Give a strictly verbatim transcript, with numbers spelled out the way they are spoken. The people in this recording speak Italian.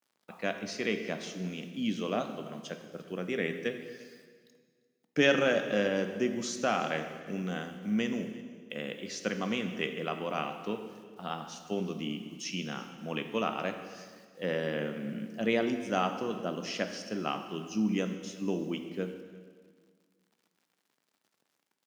e si reca su un'isola dove non c'è copertura di rete per eh, degustare un menù eh, estremamente elaborato a sfondo di cucina molecolare eh, realizzato dallo chef stellato Julian Slowik.